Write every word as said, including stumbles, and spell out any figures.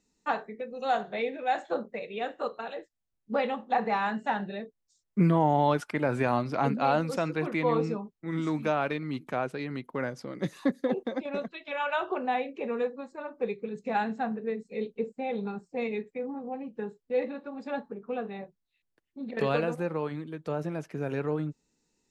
A ti te gustan las veis, unas tonterías totales. Bueno, las de Adam Sandler, No, es que las de Adam, es An- mi Adam gusto Sandler tiene un, culposo. un lugar en mi casa y en mi corazón. Yo no, estoy- yo no he hablado con nadie que no les gustan las películas, que Adam Sandler es, él, es él, no sé, es que es muy bonito. Yo disfruto mucho las películas de él. Yo Todas las recuerdo, de Robin, todas en las que sale Robin.